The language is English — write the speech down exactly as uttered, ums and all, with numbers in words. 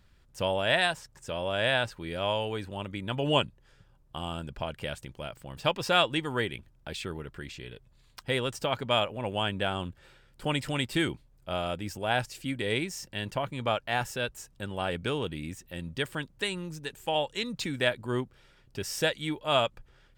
That's all I ask. That's all I ask. We always want to be number one on the podcasting platforms. Help us out. Leave a rating. I sure would appreciate it. Hey, let's talk about, I want to wind down twenty twenty-two, uh, these last few days, and talking about assets and liabilities and different things that fall into that group to set you up